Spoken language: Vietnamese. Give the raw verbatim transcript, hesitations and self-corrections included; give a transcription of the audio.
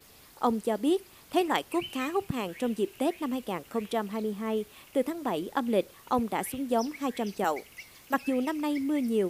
Ông cho biết, thấy loại cúc khá hút hàng trong dịp Tết năm hai nghìn không trăm hai mươi hai. Từ tháng bảy âm lịch, ông đã xuống giống hai trăm chậu. Mặc dù năm nay mưa nhiều